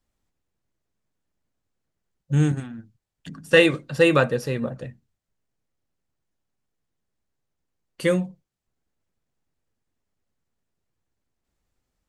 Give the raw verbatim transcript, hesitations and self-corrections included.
हम्म हम्म। सही सही बात है, सही बात है। क्यों?